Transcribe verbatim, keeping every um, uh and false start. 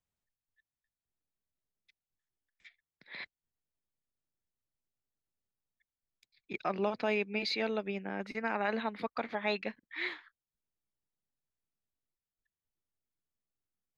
الله، طيب ماشي، يلا بينا، ادينا على الاقل هنفكر في حاجة.